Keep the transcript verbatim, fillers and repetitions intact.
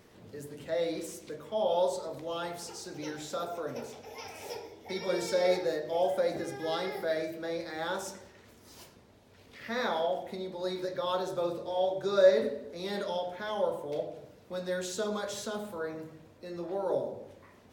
is the case, the cause of life's severe sufferings. People who say that all faith is blind faith may ask, how can you believe that God is both all good and all powerful when there's so much suffering in the world?